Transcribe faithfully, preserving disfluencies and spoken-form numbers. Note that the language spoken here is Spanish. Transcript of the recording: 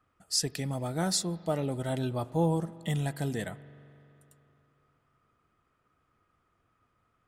Se quema bagazo para lograr el vapor en la caldera.